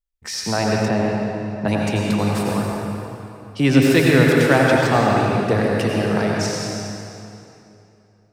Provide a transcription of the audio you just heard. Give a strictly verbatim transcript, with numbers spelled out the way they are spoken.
nine to ten, nineteen twenty-four. He is a figure of tragic comedy, Derek Kidner writes.